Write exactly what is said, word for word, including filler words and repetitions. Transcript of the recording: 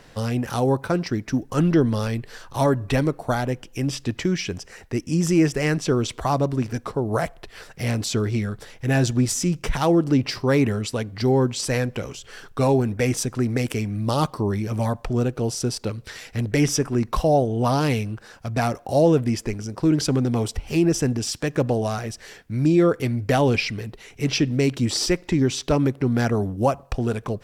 undermine our country, to undermine our democratic institutions? The easiest answer is probably the correct answer here. And as we see cowardly traitors like George Santos go and basically make a mockery of our political system and basically call lying about all of these things, including some of the most heinous and despicable lies, mere embellishment, it should make you sick to your stomach no matter what political